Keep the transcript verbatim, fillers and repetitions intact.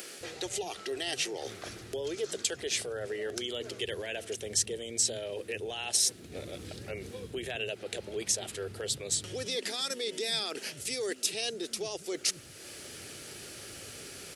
Deflocked or natural? Well, we get the Turkish fur every year. We like to get it right after Thanksgiving, so it lasts. Uh, we've had it up a couple weeks after Christmas. With the economy down, fewer ten to twelve foot